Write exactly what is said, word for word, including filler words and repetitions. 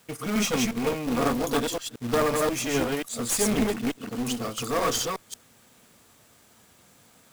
включен, но работать в данном случае совсем не, потому что оказалось, что